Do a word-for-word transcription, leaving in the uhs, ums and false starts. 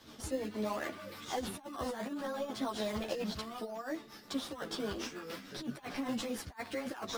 ignored, and some eleven million children aged four to fourteen keep that country's factories operating